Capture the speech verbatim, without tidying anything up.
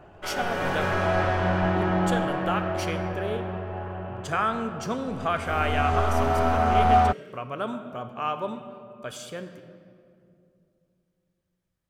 उच्चलद्दाख्क्षेत्रे झाङ्गझुङ्ग् भाषायाः संस्कृतेः च प्रबलं प्रभावं पश्यन्ति।